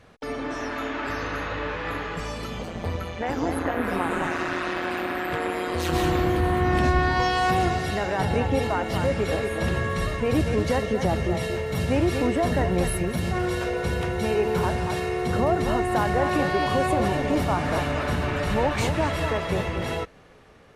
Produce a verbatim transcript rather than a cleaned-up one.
मैं हूँ स्कंद माता। नवरात्रि के पांचवें दिवस मेरी पूजा की जाती है। मेरी पूजा करने से मेरे भक्त घोर भवसागर के दुखों से मुक्ति पाकर मोक्ष प्राप्त करते हैं।